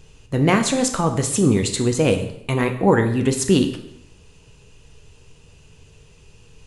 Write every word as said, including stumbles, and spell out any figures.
The master has called the seniors to his aid, and I order you to speak.